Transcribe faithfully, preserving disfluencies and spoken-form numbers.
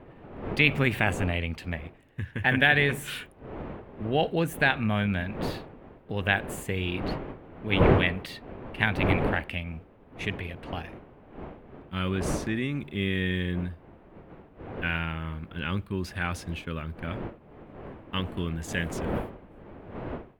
deeply fascinating to me. And that is, what was that moment or that seed where you went, Counting and Cracking should be a play? I was sitting in um, an uncle's house in Sri Lanka. Uncle in the sense of